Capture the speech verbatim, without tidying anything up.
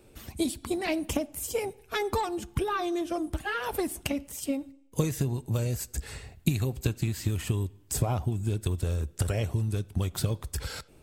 Ich bin ein Kätzchen, ein ganz kleines und braves Kätzchen. Also, weißt, ich hab dir das ja schon zweihundert oder dreihundert Mal gesagt.